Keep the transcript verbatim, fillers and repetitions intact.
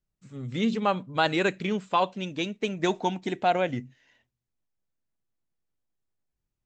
vir de uma maneira triunfal que ninguém entendeu como que ele parou ali.